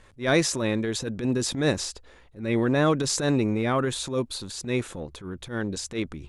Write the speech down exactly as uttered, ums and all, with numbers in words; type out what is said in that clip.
The Icelanders had been dismissed, and they were now descending the outer slopes of Snæfell to return to Stapi.